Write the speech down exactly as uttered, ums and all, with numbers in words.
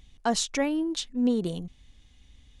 A strange meeting.